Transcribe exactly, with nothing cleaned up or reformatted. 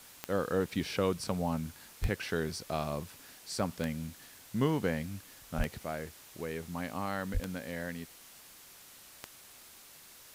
or, or if you showed someone pictures of something moving, like if I wave my arm in the air and you